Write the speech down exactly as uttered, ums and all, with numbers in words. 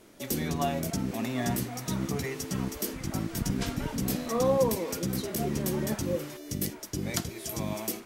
If you like onion, put it. Oh, it should be done that way. Make this one.